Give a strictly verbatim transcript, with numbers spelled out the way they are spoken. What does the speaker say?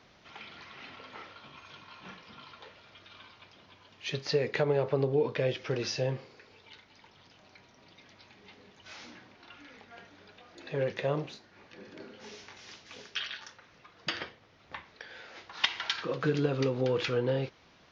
Should see it coming up on the water gauge pretty soon. Here it comes. Got a good level of water in there.